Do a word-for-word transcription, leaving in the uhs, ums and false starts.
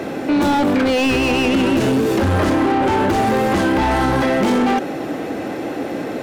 Love me.